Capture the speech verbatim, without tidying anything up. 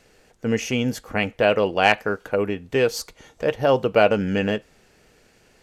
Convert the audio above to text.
The machines cranked out a lacquer-coated disc that held about a minute.